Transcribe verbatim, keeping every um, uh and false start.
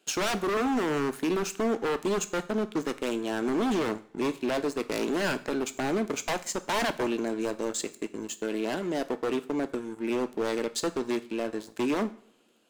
Σουάμπ Ρον, ο φίλος του, ο οποίος πέθανε του δεκαεννιά, νομίζω, δύο χιλιάδες δεκαεννιά, τέλος πάντων, προσπάθησε πάρα πολύ να διαδώσει αυτή την ιστορία με αποκορύφωμα το βιβλίο που έγραψε το δύο χιλιάδες δύο